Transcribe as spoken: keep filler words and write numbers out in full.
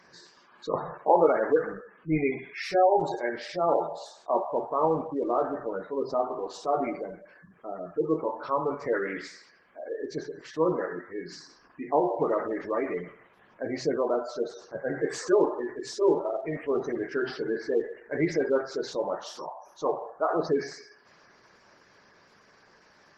So all that I have written, meaning shelves and shelves of profound theological and philosophical studies and uh, biblical commentaries, uh, it's just extraordinary, his, the output of his writing. And he says, oh, that's just, and it's still, it's still uh, influencing the church to this day. And he says, that's just so much straw. So that was his